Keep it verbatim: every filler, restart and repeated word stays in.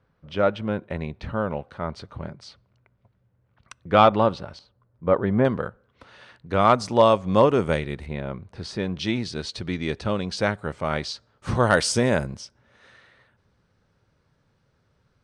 judgment and eternal consequence. God loves us, but remember, God's love motivated him to send Jesus to be the atoning sacrifice for our sins.